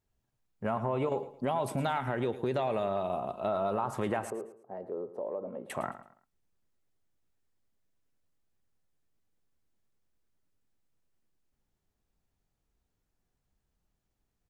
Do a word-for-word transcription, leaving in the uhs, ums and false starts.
然后又然后从那儿又回到了呃拉斯维加斯，哎，就走了那么一圈儿。